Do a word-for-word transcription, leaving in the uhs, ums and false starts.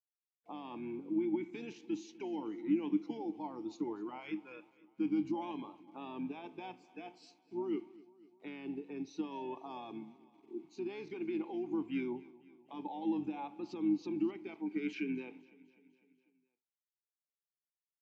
Um, we, we finished the story, you know, the cool part of the story, right? The the, the drama. Um, that that's that's through. And and so um, today's going to be an overview of all of that, but some some direct application that